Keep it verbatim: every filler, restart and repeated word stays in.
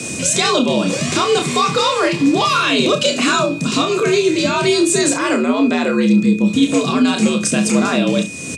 Skeleboy, come the fuck over it. Why? Look at how hungry the audience is. I don't know, I'm bad at reading people. People are not books, that's what I always...